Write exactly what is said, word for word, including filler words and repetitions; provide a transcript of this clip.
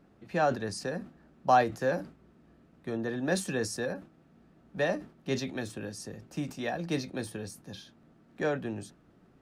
I P adresi, byte'ı, gönderilme süresi ve gecikme süresi. T T L gecikme süresidir. Gördüğünüz